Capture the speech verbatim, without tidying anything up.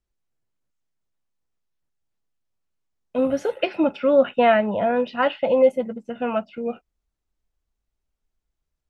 انبساط ايه في مطروح؟ يعني انا مش عارفة ايه الناس اللي بتسافر مطروح.